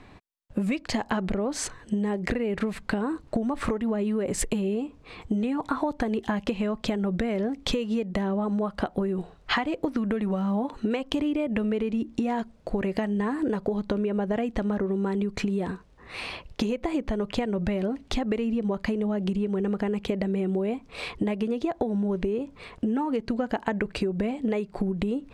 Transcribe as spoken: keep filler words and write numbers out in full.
Victor Abros na Gray Ruvka kuma bũrũri wa U S A nĩo ahotani a kĩheo kĩa Nobel kĩgiĩ ndawa mwaka ũyũ. Harĩ ũthundũri wao mekĩrĩire ndũmĩrĩri ya kũregana na kũhotomia matharaita marũrũ ma nuclear. Kĩhĩtahĩtano kĩa Nobel kĩambĩrĩirie mwaka-inĩ wa ngiri ĩmwe na magana kenda na ĩmwe na nginyagia ũmũthĩ no gĩtugaga andũ kĩũmbe na ikundi